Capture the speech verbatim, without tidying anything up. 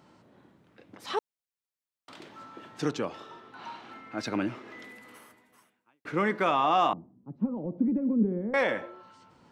사... 들었죠? 아 잠깐만요. 그러니까 아, 차가 어떻게 된 건데?